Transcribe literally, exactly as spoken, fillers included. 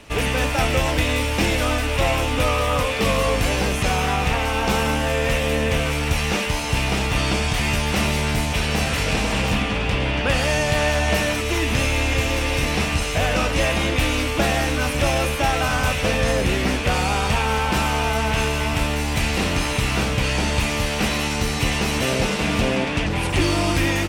Aspettandomi fino in fondo, come sai. Mentimi e lo tienimi ben nascosta la verità. Schiudi